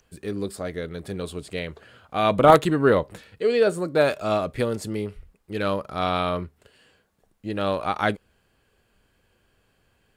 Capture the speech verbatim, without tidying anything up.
it looks like a Nintendo Switch game. Uh, but I'll keep it real. It really doesn't look that uh, appealing to me. You know, um, you know, I. I